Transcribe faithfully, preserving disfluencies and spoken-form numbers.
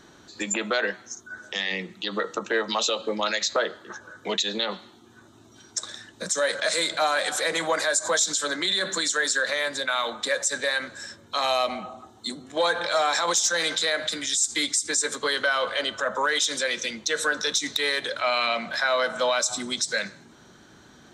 to get better and get prepared for myself for my next fight, which is now. That's right. Hey, uh, if anyone has questions from the media, please raise your hands and I'll get to them. Um, what, uh, how was training camp? Can you just speak specifically about any preparations, anything different that you did? Um, how have the last few weeks been?